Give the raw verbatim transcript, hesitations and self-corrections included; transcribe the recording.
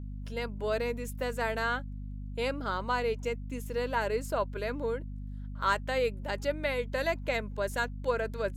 कितलें बरें दिसता जाणा, हे म्हामारेचें तिसरें ल्हारय सोंपलें म्हूण आतां एकदांचें मेळटलें कॅम्पसांत परत वचपाक.